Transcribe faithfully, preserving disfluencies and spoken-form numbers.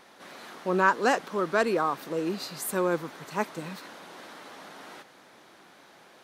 will not let poor Buddy off leash. He's so overprotective.